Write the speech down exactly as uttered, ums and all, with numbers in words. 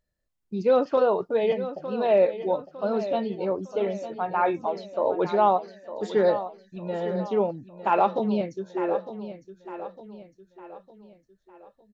你这个说的我特别认同，因为我朋友圈里也有一些人喜欢打羽毛球，我知道就是你们这种打到后面就是打到后面就是打到后面就是打到后面就是打到后面。